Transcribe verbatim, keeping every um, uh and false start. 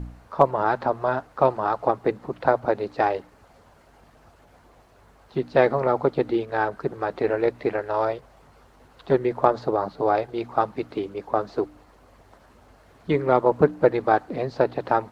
เข้ามาหาธรรมะเข้ามาหาความเป็นพุทธะภายในใจจิตใจของเราก็จะดีงามขึ้นมาทีละเล็กทีละน้อยจนมีความสว่างไสวมีความปิติมีความสุขยิ่งเราประพฤติปฏิบัติเห็นสัจธรรม